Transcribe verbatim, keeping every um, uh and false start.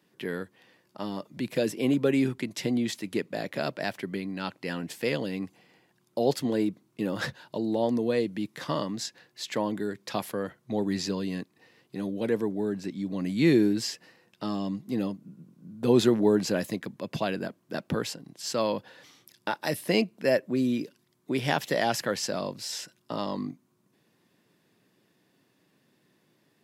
uh, because anybody who continues to get back up after being knocked down and failing ultimately, you know, along the way becomes stronger, tougher, more resilient, you know, whatever words that you want to use, um, you know, those are words that I think apply to that that person. So I think that we we have to ask ourselves, um,